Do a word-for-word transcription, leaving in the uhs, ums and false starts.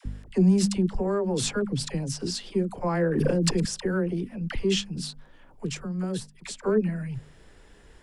In these deplorable circumstances, he acquired a dexterity and patience which were most extraordinary.